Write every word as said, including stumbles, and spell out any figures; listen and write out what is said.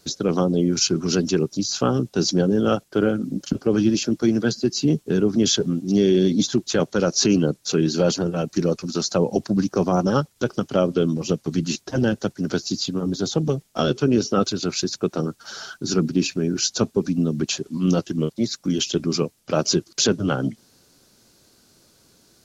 rejestrowane już w Urzędzie Lotnictwa, te zmiany, na które przeprowadziliśmy po inwestycji. Również instrukcja operacyjna, co jest ważne dla pilotów, została opublikowana. Tak naprawdę można powiedzieć, ten etap inwestycji mamy za sobą, ale to nie znaczy, że wszystko tam zrobiliśmy już, co powinno być na tym lotnisku. Jeszcze dużo pracy przed nami.